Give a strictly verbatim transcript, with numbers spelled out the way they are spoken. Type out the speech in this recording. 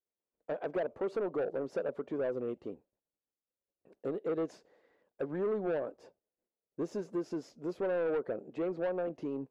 I've got a personal goal that I'm setting up for two thousand eighteen. And it is, I really want, this is, this is, this is what I want to work on. James one nineteen,